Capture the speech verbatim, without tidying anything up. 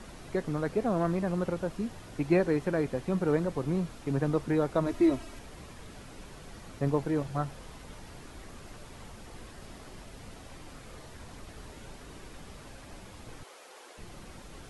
¿Qué, que no la quiero, mamá? Mira, no me trata así. Si quiere, revise la habitación, pero venga por mí, que me está dando frío acá metido. Tengo frío, mamá.